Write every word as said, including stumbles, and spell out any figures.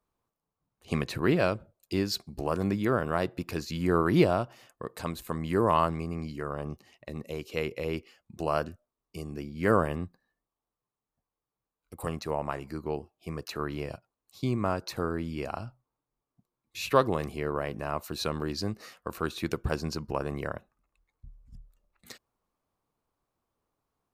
Hematuria is blood in the urine, right? Because urea comes from uron, meaning urine, and A K A blood in the urine. According to Almighty Google, hematuria. Hematuria, struggling here right now for some reason, refers to the presence of blood in urine.